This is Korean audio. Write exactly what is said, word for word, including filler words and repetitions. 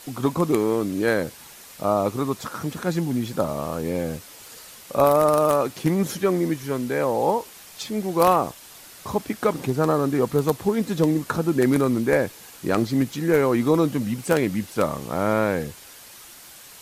그렇거든. 예. 아, 그래도 참 착하신 분이시다. 예. 아, 김수정 님이 주셨는데요. 친구가 커피값 계산하는데 옆에서 포인트 적립 카드 내밀었는데 양심이 찔려요. 이거는 좀 밉상이에요, 밉상. 아이.